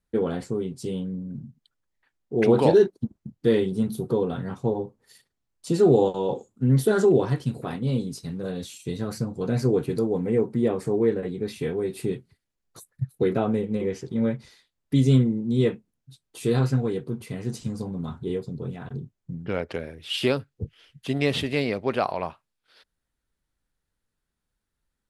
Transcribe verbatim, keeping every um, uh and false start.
对我来说已经，我足够。我觉得对已经足够了。然后，其实我嗯，虽然说我还挺怀念以前的学校生活，但是我觉得我没有必要说为了一个学位去回到那那个时，因为毕竟你也学校生活也不全是轻松的嘛，也有很多压力。嗯，对对，行，今天时间也不早了。